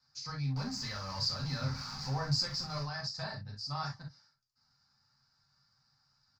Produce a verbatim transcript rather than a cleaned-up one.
stringing wins together all of a sudden. You know, four and six in their last ten. It's not.